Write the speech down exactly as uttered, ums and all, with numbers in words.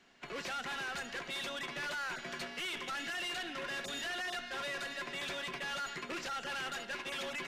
ഈ പഞ്ചാരി തന്നുടെ പുഞ്ചലൊത്തവേ തഞ്ചത്തിലൂരിക്കള ദുശാസന തഞ്ചത്തിലൂരിക്കള